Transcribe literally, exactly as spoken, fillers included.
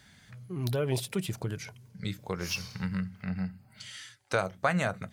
Да, в институте и в колледже. И в колледже. Угу, угу. Так, понятно.